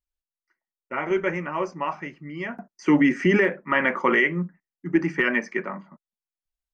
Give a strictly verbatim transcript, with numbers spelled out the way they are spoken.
Darüber hinaus mache ich mir, so wie viele meiner Kollegen, über die Fairness Gedanken.